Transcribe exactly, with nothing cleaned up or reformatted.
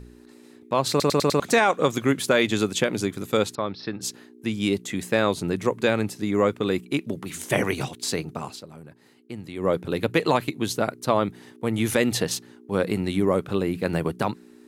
Barcelona knocked out of the group stages of the Champions League for the first time since the year two thousand. They dropped down into the Europa League. It will be very odd seeing Barcelona in the Europa League, a bit like it was that time when Juventus were in the Europa League and they were dumped